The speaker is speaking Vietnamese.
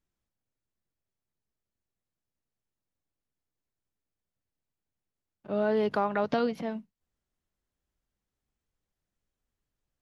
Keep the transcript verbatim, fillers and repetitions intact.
Ừ, còn đầu tư thì sao?